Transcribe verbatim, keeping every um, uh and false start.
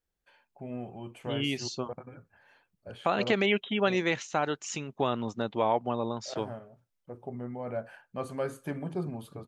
com o Troye Isso. Sivan, né? Acho que Falando que ela. é meio que o aniversário de cinco anos, né, do álbum ela lançou. Aham, pra comemorar. Nossa, mas tem muitas músicas